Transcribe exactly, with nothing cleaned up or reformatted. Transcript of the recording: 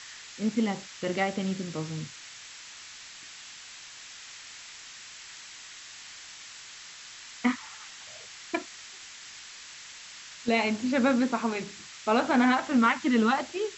انت اللي هترجعي تاني تنتظمي. لا انت شباب بصاحبتي. خلاص انا هقفل معاكي دلوقتي.